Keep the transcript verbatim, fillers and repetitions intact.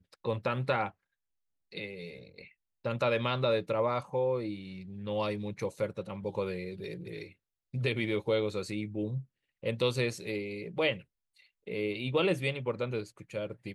con tanta, eh, tanta demanda de trabajo y no hay mucha oferta tampoco de, de, de, de videojuegos así, boom. Entonces, eh, bueno, eh, igual es bien importante escuchar